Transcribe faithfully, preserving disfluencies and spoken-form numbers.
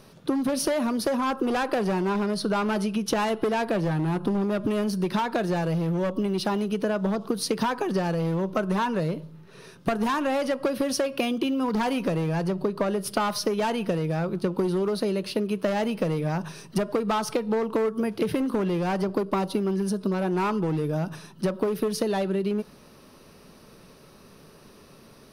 तुम फिर से हमसे हाथ मिला कर जाना, हमें सुदामा जी की चाय पिला कर जाना। तुम हमें अपने अंश दिखा कर जा रहे हो, अपनी निशानी की तरह बहुत कुछ सिखा कर जा रहे हो, पर ध्यान रहे पर ध्यान रहे जब कोई फिर से कैंटीन में उधारी करेगा, जब कोई कॉलेज स्टाफ से यारी करेगा, जब कोई जोरों से इलेक्शन की तैयारी करेगा, जब कोई बास्केटबॉल कोर्ट में टिफिन खोलेगा, जब कोई पांचवी मंजिल से तुम्हारा नाम बोलेगा, जब कोई फिर से लाइब्रेरी में